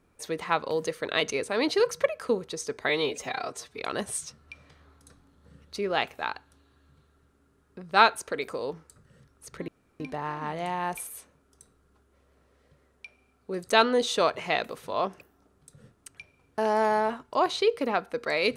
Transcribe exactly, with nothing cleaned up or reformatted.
We'd have all different ideas. I mean, she looks pretty cool with just a ponytail, to be honest. Do you like that? That's pretty cool. It's pretty badass. We've done the short hair before. Uh, or she could have the braids.